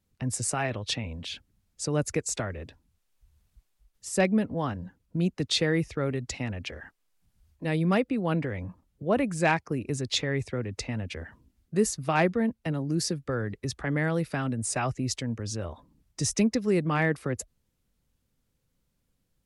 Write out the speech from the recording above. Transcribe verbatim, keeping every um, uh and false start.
and societal change. So let's get started. Segment one, meet the cherry-throated tanager. Now you might be wondering, what exactly is a cherry-throated tanager? This vibrant and elusive bird is primarily found in southeastern Brazil. Distinctively admired for its